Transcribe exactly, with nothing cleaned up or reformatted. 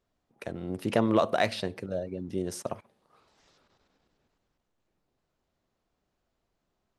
كان في كام لقطة اكشن كده جامدين الصراحة.